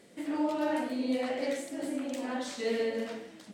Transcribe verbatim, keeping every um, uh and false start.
Flor, hier ist es niemand still.